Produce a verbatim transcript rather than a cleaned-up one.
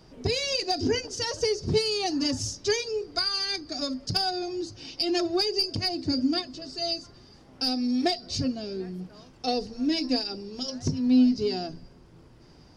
P, the princess's pea and the string bag of tomes in a wedding cake of mattresses, a metronome of mega multimedia.